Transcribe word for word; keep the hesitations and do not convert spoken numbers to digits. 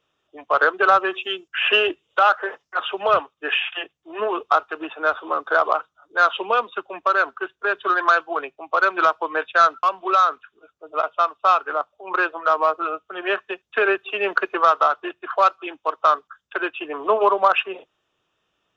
cumpărăm de la vecini și dacă ne asumăm, deși nu ar trebui să ne asumăm treaba asta, ne asumăm să cumpărăm câți prețurile mai bune, cumpărăm de la comerciant ambulant, de la Samsar, de la cum vreți dumneavoastră să spunem, este să reținem câteva date. Este foarte important să reținem numărul mașinii,